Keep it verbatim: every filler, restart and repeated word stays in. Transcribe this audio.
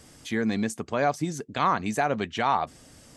year and they missed the playoffs, he's gone. He's out of a job.